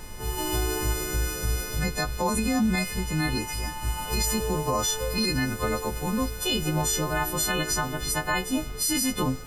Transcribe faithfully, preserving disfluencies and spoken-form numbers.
Μεταφόδια μέχρι την αλήθεια. Υφυπουργός Ειρήνη Νικολακοπούλου και η δημοσιογράφος Αλεξάνδρα Χρυστακάκη συζητούν.